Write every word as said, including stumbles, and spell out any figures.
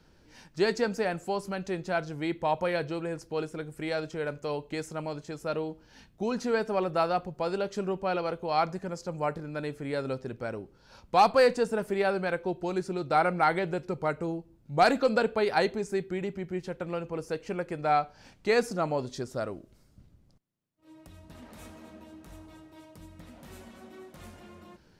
GHMC enforcement incharge వి పాపయ్య జూబ్లీహిల్స్ పోలీసులకు ఫిర్యాదు చేయడంతో కేసు నమోదు చేశారు. కూల్చివేత వల్ల దాదాపు పది లక్షల రూపాయల వరకు ఆర్థిక నష్టం వాటిల్లిందని ఫిర్యాదులో తెలిపారు. పాపయ్య చేసిన ఫిర్యాదు మేరకు పోలీసులు దానం నాగేందర్తో పాటు మరికొందరిపై ఐపీసీ పీడీపీపీ చట్టంలోని పలు సెక్షన్ల కింద కేసు నమోదు చేశారు.